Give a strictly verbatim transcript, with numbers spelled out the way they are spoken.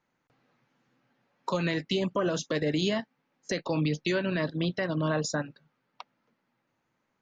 Con el tiempo la hospedería se convirtió en una ermita en honor al santo.